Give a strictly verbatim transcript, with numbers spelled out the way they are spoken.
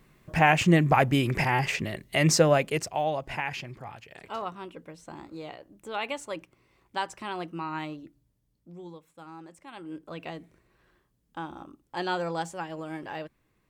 passionate by being passionate. And so, like, it's all a passion project. Oh, one hundred percent. Yeah. So I guess, like, that's kind of, like, my rule of thumb. It's kind of, like, a um, another lesson I learned. I